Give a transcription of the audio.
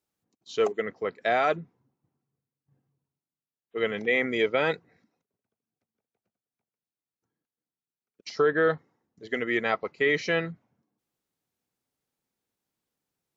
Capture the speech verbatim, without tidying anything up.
So we're going to click Add. We're going to name the event. The trigger is going to be an application.